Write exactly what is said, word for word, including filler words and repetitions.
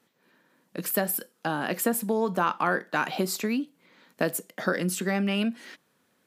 Access, uh, accessible dot art dot history. That's her Instagram name.